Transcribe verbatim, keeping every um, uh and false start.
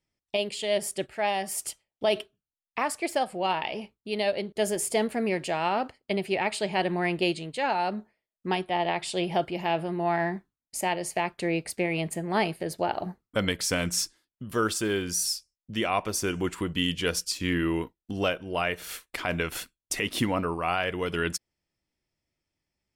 anxious, depressed, like ask yourself why, you know, and does it stem from your job? And if you actually had a more engaging job, might that actually help you have a more satisfactory experience in life as well? That makes sense. Versus the opposite, which would be just to let life kind of take you on a ride, whether it's